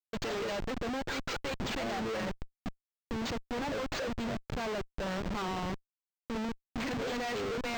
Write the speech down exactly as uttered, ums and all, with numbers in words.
चले जाते तो ना स्टेज पे गाते हैं, सबको ना बहुत अच्छा लगता है। हाँ